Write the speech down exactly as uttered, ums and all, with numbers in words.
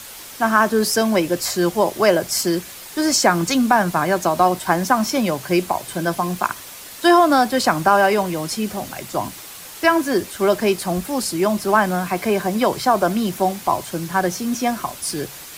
那他就是身为一个吃货，为了吃，就是想尽办法要找到船上现有可以保存的方法。最后呢，就想到要用油漆桶来装，这样子除了可以重复使用之外呢，还可以很有效的密封保存它的新鲜好吃。